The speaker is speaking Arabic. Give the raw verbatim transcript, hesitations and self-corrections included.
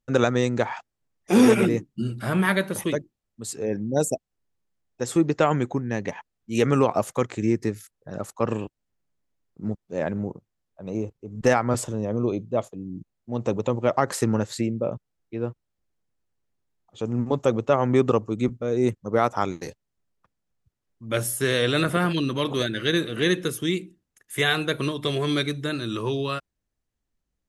انا اللي عم ينجح. طب يعمل ايه؟ اهم حاجه التسويق. محتاج مس... الناس التسويق بتاعهم يكون ناجح، يعملوا افكار كرييتيف، يعني افكار م... يعني م... يعني ايه، ابداع مثلا، يعملوا ابداع في المنتج بتاعهم غير عكس المنافسين بقى كده، عشان المنتج بتاعهم بيضرب ويجيب بقى ايه مبيعات عالية. بس اللي انا فاهمه ان برضو يعني غير غير التسويق، في عندك نقطه مهمه جدا اللي هو